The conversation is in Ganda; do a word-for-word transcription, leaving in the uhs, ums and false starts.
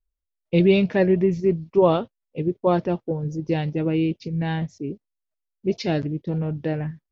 Ebyenkaliriziddwa ebikwata ku nzijanjaba y'ekinnansi bikyali bitono ddala.